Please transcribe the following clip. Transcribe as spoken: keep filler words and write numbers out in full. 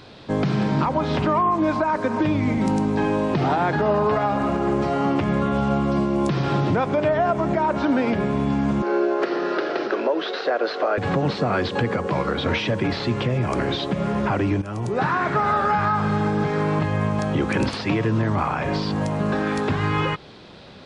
I was strong as I could be, like a rock. Nothing ever got to me. The most satisfied full-size pickup owners are Chevy C K owners. How do you know? Like a rock. You can see it in their eyes.